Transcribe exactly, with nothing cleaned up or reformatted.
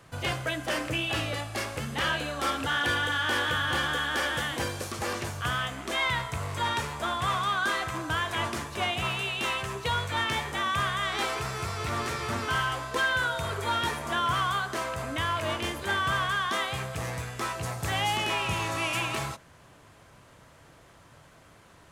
Different to me, now you are mine. I never thought my life would change overnight. My world was dark, now it is light. Baby,